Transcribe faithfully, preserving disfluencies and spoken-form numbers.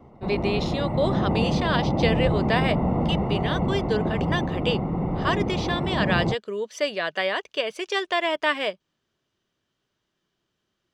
विदेशियों को हमेशा आश्चर्य होता है कि बिना कोई दुर्घटना घटे हर दिशा में अराजक रूप से यातायात कैसे चलता रहता है।